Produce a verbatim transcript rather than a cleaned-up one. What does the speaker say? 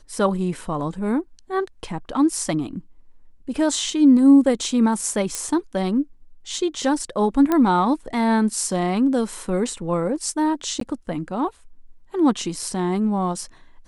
So he followed her and kept on singing. Because she knew that she must say something, she just opened her mouth and sang the first words that she could think of. And what she sang was,